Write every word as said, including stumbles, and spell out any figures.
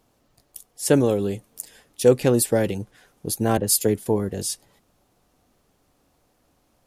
Similarly, Joe Kelly's writing was not as straightforward as